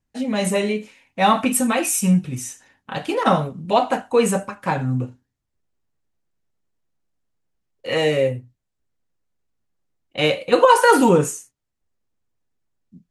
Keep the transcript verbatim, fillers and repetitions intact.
mas ele é uma pizza mais simples. Aqui não, bota coisa pra caramba. É, é, eu gosto das duas.